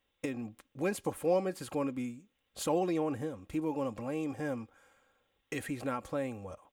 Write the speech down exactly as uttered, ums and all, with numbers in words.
And Wentz' performance is going to be solely on him. People are going to blame him if he's not playing well.